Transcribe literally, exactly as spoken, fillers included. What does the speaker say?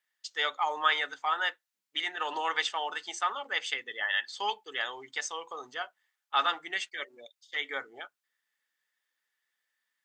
İşte yok Almanya'dır falan hep bilinir, o Norveç falan, oradaki insanlar da hep şeydir yani. yani soğuktur yani, o ülke soğuk olunca adam güneş görmüyor, şey görmüyor.